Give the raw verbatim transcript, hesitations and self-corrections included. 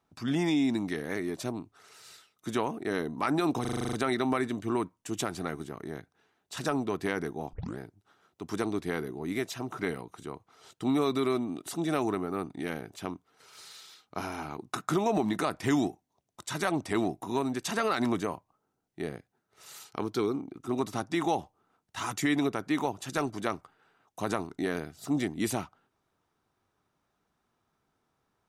불리는 게, 예, 참, 그죠? 예, 만년 거장 이런 말이 좀 별로 좋지 않잖아요. 그죠? 예. 차장도 돼야 되고, 예. 또 부장도 돼야 되고, 이게 참 그래요. 그죠? 동료들은 승진하고 그러면은, 예, 참, 아, 그, 그런 건 뭡니까? 대우. 차장 대우. 그거는 이제 차장은 아닌 거죠. 예. 아무튼, 그런 것도 다 띄고, 다 뒤에 있는 거 다 띄고, 차장, 부장, 과장, 예, 승진, 이사.